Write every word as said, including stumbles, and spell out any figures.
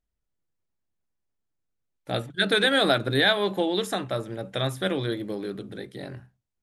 Tazminat ödemiyorlardır ya. O kovulursan tazminat transfer oluyor gibi oluyordur direkt yani.